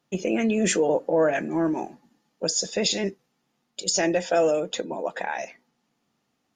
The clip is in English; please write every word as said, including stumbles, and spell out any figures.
Anything unusual or abnormal was sufficient to send a fellow to Molokai.